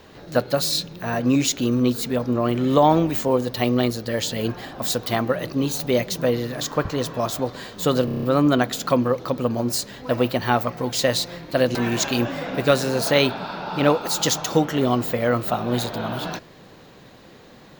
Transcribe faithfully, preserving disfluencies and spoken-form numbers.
that this uh, new scheme needs to be up and running long before the timelines that they're saying of September. It needs to be expedited as quickly as possible so that within the next couple of months that we can have a process that is a new scheme. Because as I say, you know, it's just totally unfair on families at the minute.